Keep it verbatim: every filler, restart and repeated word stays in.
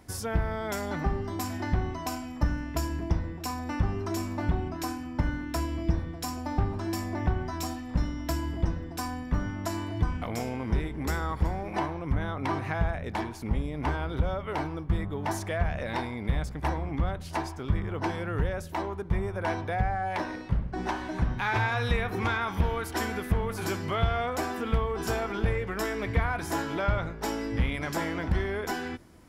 sun. Just me and my lover in the big old sky. I ain't asking for much, just a little bit of rest for the day that I die. I lift my voice to the forces above, the lords of labor and the goddess of love. Ain't I been a good